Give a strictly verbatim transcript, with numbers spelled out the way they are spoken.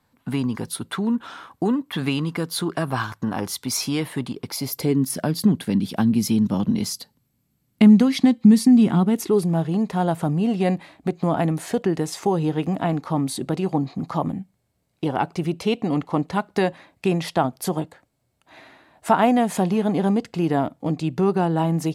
weniger zu tun und weniger zu erwarten, als bisher für die Existenz als notwendig angesehen worden ist. Im Durchschnitt müssen die arbeitslosen Marienthaler Familien mit nur einem Viertel des vorherigen Einkommens über die Runden kommen. Ihre Aktivitäten und Kontakte gehen stark zurück. Vereine verlieren ihre Mitglieder und die Bürger leihen sich